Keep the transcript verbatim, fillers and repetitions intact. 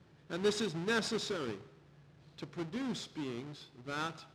And this is necessary to produce beings that